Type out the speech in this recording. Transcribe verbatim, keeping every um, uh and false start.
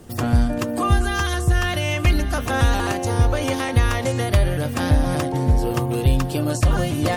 ko za a sare min kafa ta bai hana ni na rarrafa zo gurin ki masoyiya.